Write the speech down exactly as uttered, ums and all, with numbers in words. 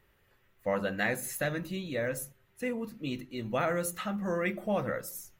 For the next seventeen years, they would meet in various temporary quarters.